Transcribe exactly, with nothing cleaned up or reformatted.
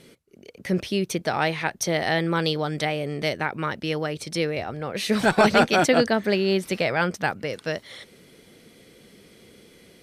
computed that I had to earn money one day and that that might be a way to do it. I'm not sure. I think it took a couple of years to get around to that bit, but